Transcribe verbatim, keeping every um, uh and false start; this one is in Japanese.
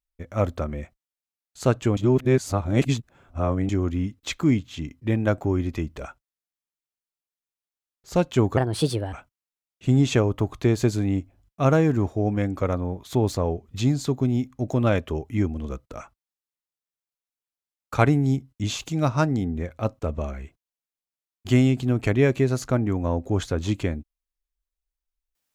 あるため、薩長自動で左半駅アウェンジより逐一連絡を入れていた。薩長からの指示は、被疑者を特定せずにあらゆる方面からの捜査を迅速に行えというものだった。仮に一色が犯人であった場合、現役のキャリア警察官僚が起こした事件